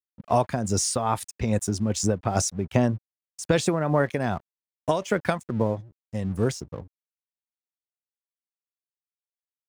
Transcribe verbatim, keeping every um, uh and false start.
all kinds of soft pants as much as I possibly can, especially when I'm working out. Ultra comfortable and versatile.